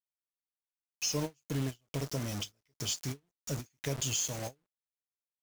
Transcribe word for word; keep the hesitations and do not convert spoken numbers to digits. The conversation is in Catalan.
Són els primers apartaments d'aquest estil edificats a Salou.